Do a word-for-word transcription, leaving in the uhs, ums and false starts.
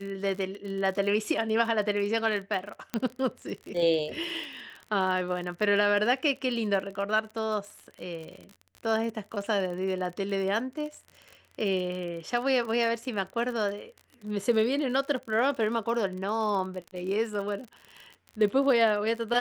el de tel la televisión, ibas a la televisión con el perro. Sí. Sí. Ay, bueno, pero la verdad que qué lindo recordar todos, eh, todas estas cosas de, de la tele de antes. Eh, ya voy a, voy a ver si me acuerdo de... me- se me vienen otros programas, pero no me acuerdo el nombre y eso, bueno. Después voy a, voy a tratar